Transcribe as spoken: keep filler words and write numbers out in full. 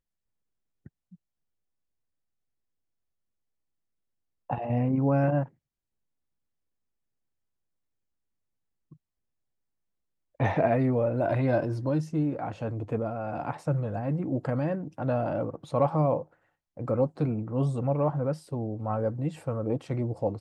ايوه. ايوه، لا هي سبايسي عشان بتبقى احسن من العادي. وكمان انا بصراحه جربت الرز مره واحده بس وما عجبنيش، فما بقتش اجيبه خالص.